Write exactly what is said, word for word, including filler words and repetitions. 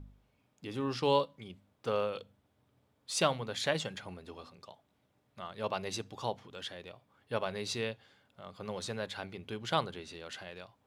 也就是说你的项目的筛选成本就会很高啊，要把那些不靠谱的筛掉，要把那些呃可能我现在产品对不上的这些要拆掉